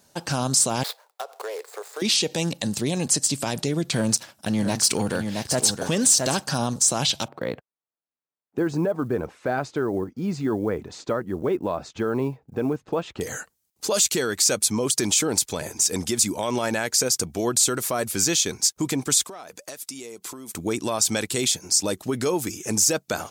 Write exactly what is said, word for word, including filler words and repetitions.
dot com slash upgrade for free shipping and three sixty-five day returns on your next order. Your next That's quince.com slash upgrade. There's never been a faster or easier way to start your weight loss journey than with PlushCare. PlushCare accepts most insurance plans and gives you online access to board-certified physicians who can prescribe F D A-approved weight loss medications like Wegovy and Zepbound